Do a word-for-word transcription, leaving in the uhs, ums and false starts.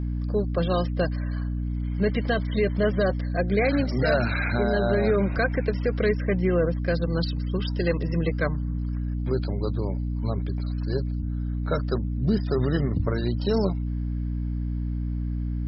Пожалуйста, на пятнадцать лет назад оглянемся да. и назовем, как это все происходило, расскажем нашим слушателям и землякам. В этом году нам пятнадцать лет. Как-то быстро время пролетело.